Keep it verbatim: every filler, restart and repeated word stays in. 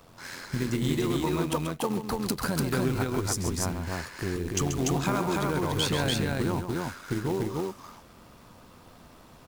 근데 이제 이력을 보면 좀, 좀 독특한 이력을 갖고 있습니다. 그 조부 할아버지가 러시아인이고요. 그리고